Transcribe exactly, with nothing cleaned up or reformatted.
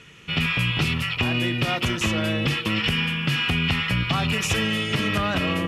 I'd be proud to say I can see my own